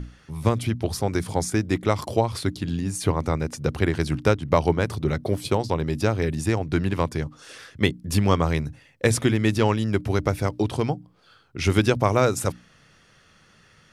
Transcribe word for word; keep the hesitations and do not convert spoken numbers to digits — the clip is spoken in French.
vingt-huit pour cent des Français déclarent croire ce qu'ils lisent sur Internet, d'après les résultats du baromètre de la confiance dans les médias réalisé en deux mille vingt et un. Mais dis-moi Marine, est-ce que les médias en ligne ne pourraient pas faire autrement ? Je veux dire par là, ça...